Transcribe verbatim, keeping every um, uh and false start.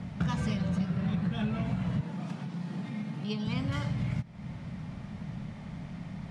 hacerse. Y Elena